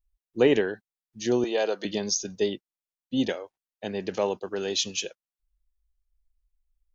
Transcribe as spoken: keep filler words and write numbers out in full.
Later, Julieta begins to date Vito and they develop a relationship.